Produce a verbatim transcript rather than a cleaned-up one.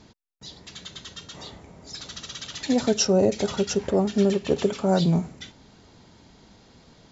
Я хочу это, хочу то, но люблю только одно.